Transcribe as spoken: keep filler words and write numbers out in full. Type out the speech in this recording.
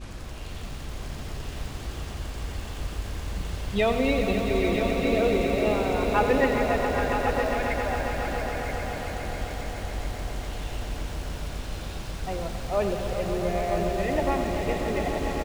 يومي يومي يومي حابلنا ايوه اقول لك اللي بعمل